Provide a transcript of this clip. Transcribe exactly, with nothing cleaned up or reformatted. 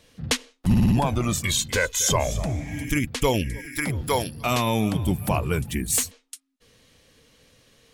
Módulos Stetson, Triton, Triton, alto-falantes.